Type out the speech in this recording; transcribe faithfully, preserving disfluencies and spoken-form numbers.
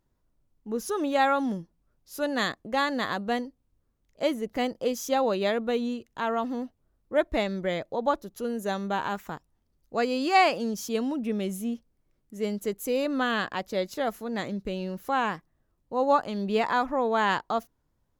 Bosom yi ara mu so na Ghana aban edzi kan ahyia wɔ yareba yi ara ho repɛ mbrɛ wɔbɔtoto ndzɛmba afa. Wɔyɛyɛɛ nhyiamu dwumadzi dze ntsetsee maa akyerɛkyerɛfo na mpanyimfo a wɔwɔ mbea ahorow a ɔf